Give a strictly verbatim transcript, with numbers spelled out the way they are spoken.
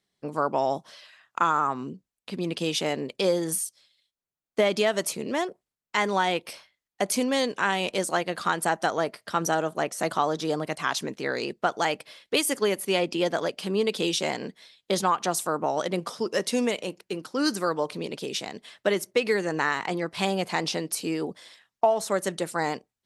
verbal um, communication is the idea of attunement. And like attunement I, is like a concept that like comes out of like psychology and like attachment theory. But like basically it's the idea that like communication is not just verbal. It includes attunement it includes verbal communication, but it's bigger than that. And you're paying attention to all sorts of different